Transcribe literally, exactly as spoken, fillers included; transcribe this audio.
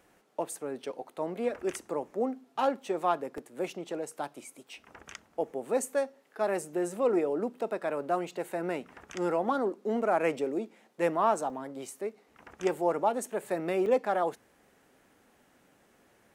optsprezece octombrie, îți propun altceva decât veșnicele statistici. O poveste care îți dezvăluie o luptă pe care o dau niște femei. În romanul Umbra Regelui, de Maaza Maghiste, e vorba despre femeile care au